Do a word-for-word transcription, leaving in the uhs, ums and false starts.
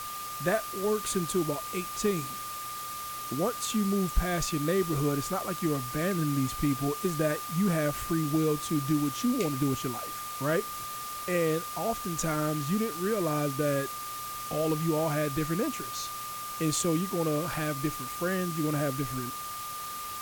That works until about eighteen. Once you move past your neighborhood, it's not like you're abandoning these people. It's that you have free will to do what you want to do with your life, right? And oftentimes you didn't realize that all of you all had different interests. And so you're going to have different friends. You're going to have different